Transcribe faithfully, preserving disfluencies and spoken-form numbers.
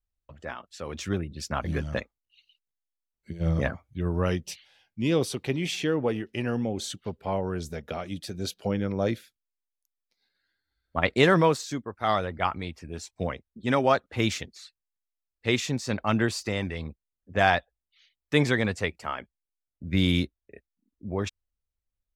down. So it's really just not a yeah. good thing. Yeah, yeah, you're right. Neil, so can you share what your innermost superpower is that got you to this point in life? My innermost superpower that got me to this point. You know what? Patience. Patience and understanding that things are going to take time. The we're